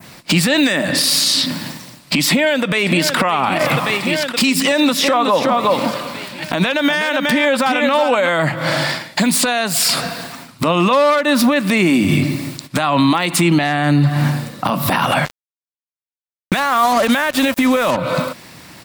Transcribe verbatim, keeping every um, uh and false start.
He's in this. He's hearing the baby's cry. He's in the struggle. And then a man appears out of nowhere and says, "The Lord is with thee, thou mighty man of valor." Now, imagine, if you will,